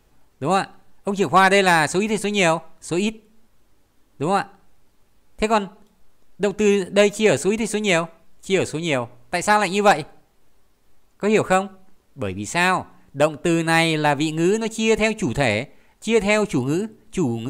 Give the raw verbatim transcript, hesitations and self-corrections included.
Đúng không ạ? Ông chìa khóa đây là số ít hay số nhiều? Số ít. Đúng không ạ? Thế còn động từ đây chia ở số ít hay số nhiều? Chia ở số nhiều. Tại sao lại như vậy? Có hiểu không? Bởi vì sao? Động từ này là vị ngữ, nó chia theo chủ thể, chia theo chủ ngữ, chủ